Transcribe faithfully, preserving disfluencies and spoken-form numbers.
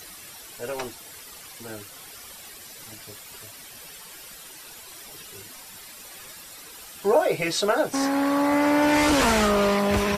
The other one's no. Right, here's some ads.